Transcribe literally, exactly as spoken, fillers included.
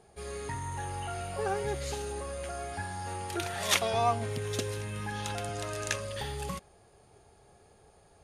Tolong.